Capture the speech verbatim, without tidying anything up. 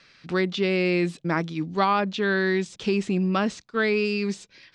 Bridges, Maggie Rogers, Casey Musgraves,